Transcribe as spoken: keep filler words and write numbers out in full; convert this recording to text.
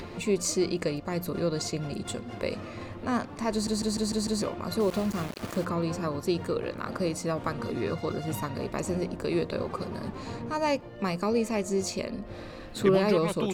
去吃一个礼拜左右的心理准备。那它就是就是就是就是就是有嘛，所以我通常一颗高丽菜我自己个人啊可以吃到半个月或者是三个礼拜甚至一个月都有可能。那在买高丽菜之前，除了要有所